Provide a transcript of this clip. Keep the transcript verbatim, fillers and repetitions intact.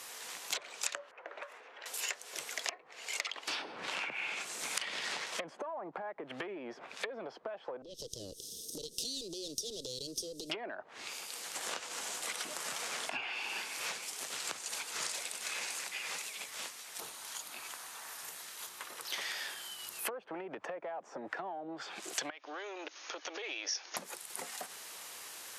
Installing package Bs isn't especially difficult, but it can be intimidating to a beginner. First, we need to take out some combs to make room to put the Bs.